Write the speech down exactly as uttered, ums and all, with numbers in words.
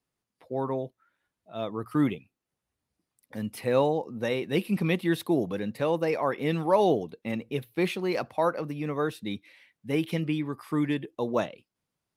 portal uh, recruiting. Until they, they can commit to your school, but until they are enrolled and officially a part of the university, they can be recruited away.